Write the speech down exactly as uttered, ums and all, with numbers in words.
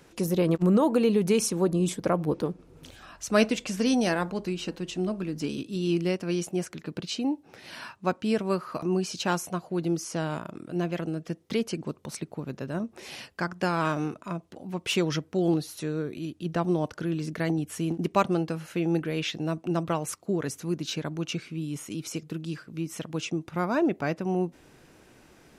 зрения, много ли людей сегодня ищут работу? С моей точки зрения, работу ищет очень много людей, и для этого есть несколько причин. Во-первых, мы сейчас находимся, наверное, это третий год после ковида, да, когда вообще уже полностью и, и давно открылись границы, и Department of Immigration набрал скорость выдачи рабочих виз и всех других виз с рабочими правами, поэтому